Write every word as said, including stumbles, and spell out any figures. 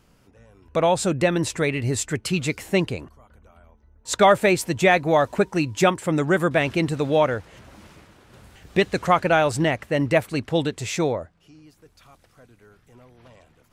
but also demonstrated his strategic thinking. Scarface the jaguar quickly jumped from the riverbank into the water, bit the crocodile's neck, then deftly pulled it to shore.